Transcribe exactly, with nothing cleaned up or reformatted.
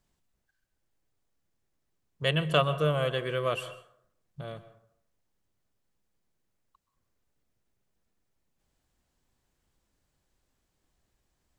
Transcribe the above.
Benim tanıdığım öyle biri var. Evet.